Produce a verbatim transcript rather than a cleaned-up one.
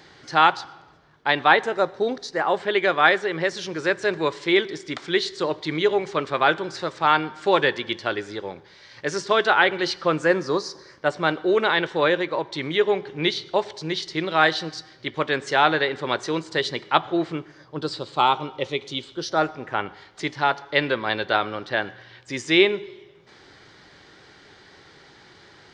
Tat. Ein weiterer Punkt, der auffälligerweise im hessischen Gesetzentwurf fehlt, ist die Pflicht zur Optimierung von Verwaltungsverfahren vor der Digitalisierung. Es ist heute eigentlich Konsensus, dass man ohne eine vorherige Optimierung nicht, oft nicht hinreichend die Potenziale der Informationstechnik abrufen und das Verfahren effektiv gestalten kann. Zitat Ende, meine Damen und Herren. Sie sehen,